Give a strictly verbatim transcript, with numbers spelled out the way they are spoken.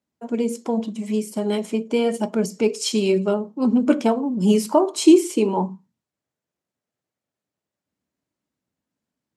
Por esse ponto de vista, né, você ter essa perspectiva. Uhum, porque é um risco altíssimo.